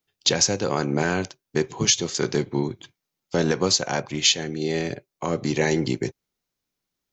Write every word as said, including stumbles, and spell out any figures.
جسد آن مرد به پشت افتاده بود و لباس ابریشمی آبی رنگی به